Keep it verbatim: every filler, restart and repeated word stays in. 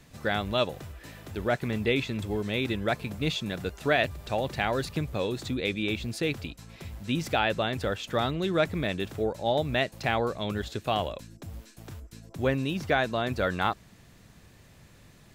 ground level. The recommendations were made in recognition of the threat tall towers can pose to aviation safety. These guidelines are strongly recommended for all Met Tower owners to follow. When these guidelines are not